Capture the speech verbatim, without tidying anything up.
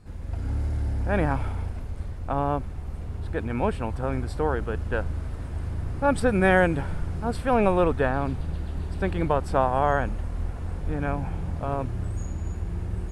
Anyhow, uh, it's getting emotional telling the story, but uh, I'm sitting there and I was feeling a little down. I was thinking about Sahar, and you know, um,